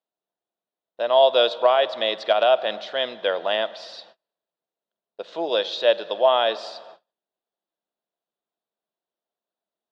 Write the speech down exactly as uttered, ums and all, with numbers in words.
Then all those bridesmaids got up and trimmed their lamps. The foolish said to the wise,